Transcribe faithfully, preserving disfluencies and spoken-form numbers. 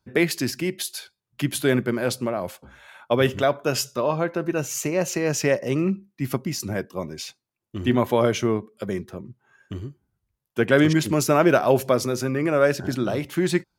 Bestes gibst, gibst du ja nicht beim ersten Mal auf. Aber ich glaube, dass da halt dann wieder sehr, sehr, sehr eng die Verbissenheit dran ist, mhm. die wir vorher schon erwähnt haben. Mhm. Da glaube ich, müssen wir uns dann auch wieder aufpassen. Also in irgendeiner Weise ein bisschen leichtfüßig